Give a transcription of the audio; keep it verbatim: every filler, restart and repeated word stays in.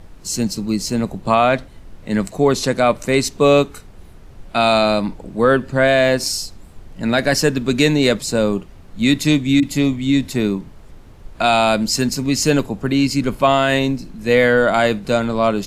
Sensibly Cynical Pod. And of course, check out Facebook, um, WordPress, and like I said at the beginning of the episode, YouTube, YouTube, YouTube. Um, Sensibly Cynical, pretty easy to find. There I've done a lot of